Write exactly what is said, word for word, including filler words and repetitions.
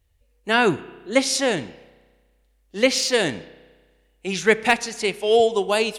No, listen. Listen. He's repetitive all the way